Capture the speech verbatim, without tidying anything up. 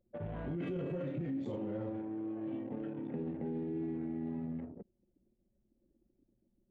We're doing a Freddie King song now.